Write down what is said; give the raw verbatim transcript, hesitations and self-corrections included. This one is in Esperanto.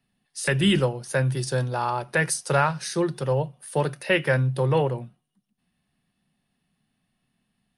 Sedilo sentis en la dekstra ŝultro fortegan doloron.